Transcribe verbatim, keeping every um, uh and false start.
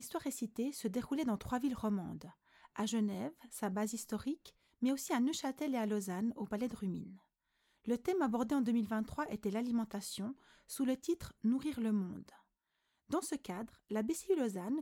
L'histoire récitée se déroulait dans trois villes romandes, à Genève, sa base historique, mais aussi à Neuchâtel et à Lausanne, au Palais de Rumine. Le thème abordé en deux mille vingt-trois était l'alimentation, sous le titre « Nourrir le monde ». Dans ce cadre, la B C U Lausanne